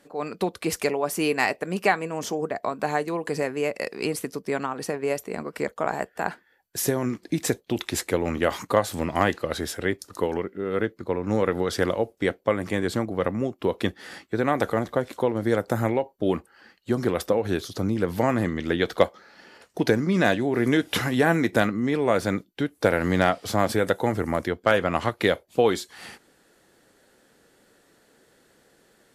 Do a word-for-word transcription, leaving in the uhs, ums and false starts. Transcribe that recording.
kun tutkiskelua siinä, että mikä minun suhde on tähän julkiseen vie- institutionaaliseen viestiin, jonka kirkko lähettää? Se on itse tutkiskelun ja kasvun aikaa, siis rippikoulu, rippikoulun nuori voi siellä oppia paljon, kenties jonkun verran muuttuakin, joten antakaa nyt kaikki kolme vielä tähän loppuun jonkinlaista ohjeistusta niille vanhemmille, jotka kuten minä juuri nyt jännitän, millaisen tyttären minä saan sieltä konfirmaatiopäivänä hakea pois.